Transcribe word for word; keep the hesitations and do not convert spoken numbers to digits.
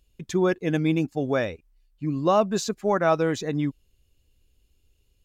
to it in a meaningful way. You love to support others, and you